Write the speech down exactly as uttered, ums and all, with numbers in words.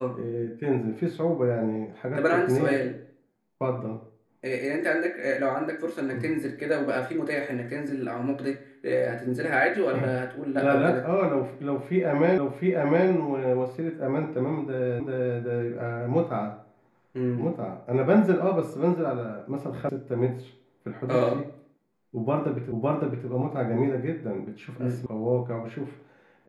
إيه، تنزل في صعوبة يعني طب حاجات انا عندي تقنية. سؤال. اتفضل. إيه يعني انت عندك إيه، لو عندك فرصة انك تنزل كده وبقى في متاح انك تنزل الاعماق دي، إيه، هتنزلها عادي ولا هتقول لا لا او لا، كده؟ اه لو لو في امان، لو في امان ووسيله امان تمام، ده ده ده يبقى متعه. امم. متعه. انا بنزل اه بس بنزل على مثلا خمسة ستة متر في الحدود دي. اه. وبرضه بت... وبرضه بتبقى متعه جميله جدا، بتشوف امم. اسماء واقع وبتشوف